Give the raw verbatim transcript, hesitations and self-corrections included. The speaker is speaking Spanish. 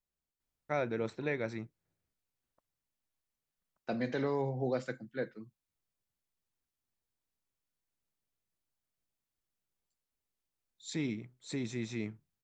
Ah, el de Lost Legacy. También te lo jugaste completo. Sí, sí, sí, sí.